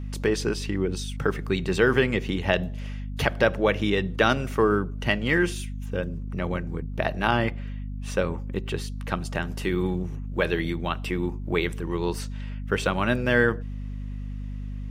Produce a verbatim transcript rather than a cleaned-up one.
basis, he was perfectly deserving. If he had kept up what he had done for ten years, then no one would bat an eye. So it just comes down to whether you want to waive the rules for someone. And there